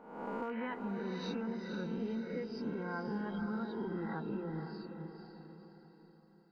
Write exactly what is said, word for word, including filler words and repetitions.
Apoya en revisiones recientes de algunas nuevas publicaciones.